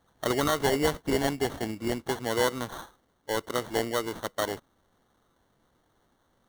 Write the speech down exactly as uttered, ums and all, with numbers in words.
Algunas de ellas tienen descendientes modernos, otras lenguas desaparecen.